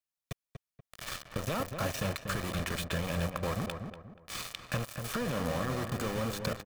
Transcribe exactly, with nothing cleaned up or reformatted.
That, I think, pretty interesting and important. And furthermore, we can go one step